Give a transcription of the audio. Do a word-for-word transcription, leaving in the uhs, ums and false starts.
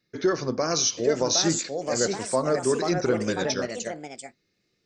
De directeur van de basisschool was ziek en werd vervangen door de interim manager.